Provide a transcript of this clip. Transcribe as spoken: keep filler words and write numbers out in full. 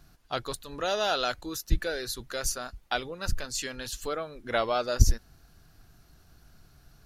Acostumbrada a la acústica de su casa, algunas canciones fueron grabadas en